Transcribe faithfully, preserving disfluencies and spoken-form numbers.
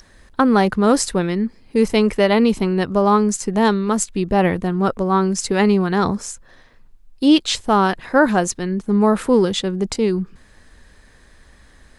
Unlike most women, who think that anything that belongs to them must be better than what belongs to anyone else, each thought her husband the more foolish of the two.